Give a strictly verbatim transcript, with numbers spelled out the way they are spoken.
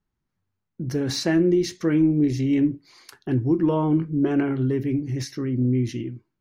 the Sandy Spring Museum and Woodlawn Manor Living History Museum.